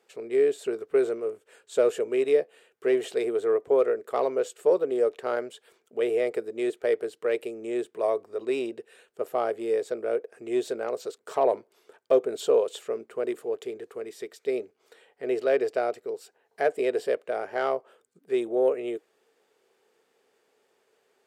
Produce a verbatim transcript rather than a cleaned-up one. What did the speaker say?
news through the prism of social media. Previously, he was a reporter and columnist for the New York Times, where he anchored the newspaper's breaking news blog, The Lead, for five years and wrote a news analysis column, Open Source, from twenty fourteen to twenty sixteen. And his latest articles at The Intercept are how the war in Ukraine